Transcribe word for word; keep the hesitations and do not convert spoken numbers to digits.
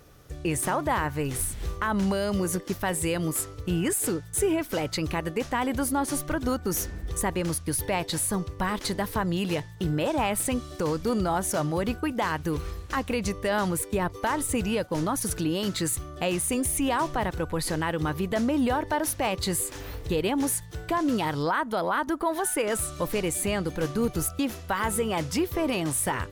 e saudáveis. Amamos o que fazemos e isso se reflete em cada detalhe dos nossos produtos. Sabemos que os pets são parte da família e merecem todo o nosso amor e cuidado. Acreditamos que a parceria com nossos clientes é essencial para proporcionar uma vida melhor para os pets. Queremos caminhar lado a lado com vocês, oferecendo produtos que fazem a diferença.